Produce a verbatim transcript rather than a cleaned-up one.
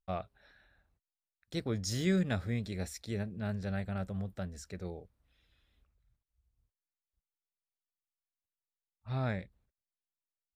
あ、結構自由な雰囲気が好きななんじゃないかなと思ったんですけど、はい。